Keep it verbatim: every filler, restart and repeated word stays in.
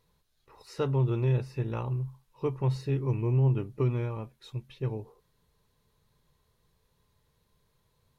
Pour s'abandonner à ses larmes, repenser aux moments de bonheur avec son Pierrot.